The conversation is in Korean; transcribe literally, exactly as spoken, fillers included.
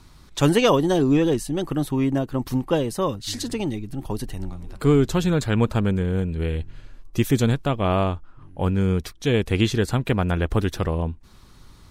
전 세계 어디나 의회가 있으면 그런 소위나 그런 분과에서 실질적인 얘기들은 거기서 되는 겁니다. 그 처신을 잘못하면은 왜 디스전 했다가 어느 축제 대기실에서 함께 만난 래퍼들처럼